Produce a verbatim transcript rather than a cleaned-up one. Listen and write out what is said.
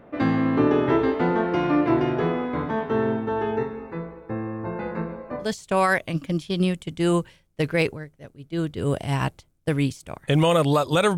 The store and continue to do the great work that we do do at the Restore. And Mona, let, let everybody